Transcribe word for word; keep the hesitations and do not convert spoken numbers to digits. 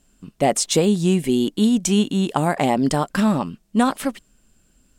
That's J U V E D E R M dot com. Not for